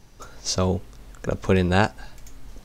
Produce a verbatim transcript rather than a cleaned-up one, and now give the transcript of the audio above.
So I'm gonna put in that.